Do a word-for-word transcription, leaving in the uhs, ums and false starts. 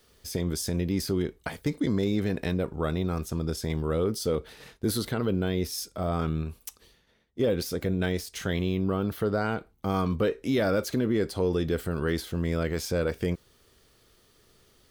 same vicinity. So we, I think we may even end up running on some of the same roads. So this was kind of a nice, um, yeah, just like a nice training run for that. Um, but yeah, that's going to be a totally different race for me. Like I said, I think